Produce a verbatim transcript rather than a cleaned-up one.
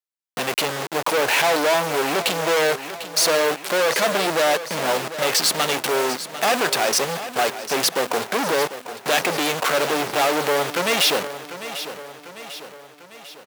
and it can record how long you're looking there. So for a company that, you know, makes its money through advertising, like Facebook or Google, that can be incredibly valuable information.